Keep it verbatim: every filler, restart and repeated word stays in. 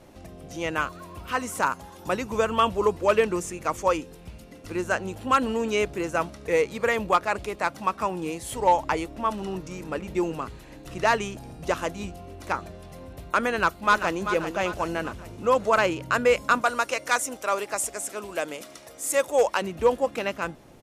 diena halisa Mali gouvernement bolo bolen do si ka foyi président ni kuma nunu nye président eh, Ibrahim Boubacar Keita kuma kaunye suro aye kuma munundi Mali deuma kidali jahadi kan amena na kuma kan nje muka in konnana no borai ambe ambalma ke Kasim Traoré ka seka seka lulame seko ani donko kene kan